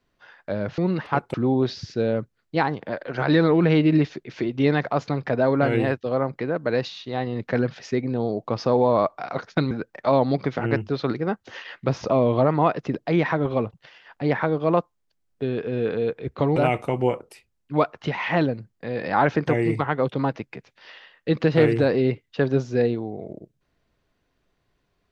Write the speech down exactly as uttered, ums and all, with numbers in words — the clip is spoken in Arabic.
آه، فون حتى فلوس، آه، يعني آه، خلينا نقول هي دي اللي في في ايدينك اصلا كدولة ان هي ايوه. تتغرم كده. بلاش يعني نتكلم في سجن وقساوة اكتر من اه ممكن في حاجات امم. توصل لكده. بس اه غرامة وقت لأي حاجة غلط، اي حاجة غلط. آه، آه، آه، القانون ده العقاب وقتي. وقتي حالا. آه، عارف انت ايوه. ممكن حاجة اوتوماتيك كده. انت شايف ده ايوه. ايه؟ شايف ده ازاي و...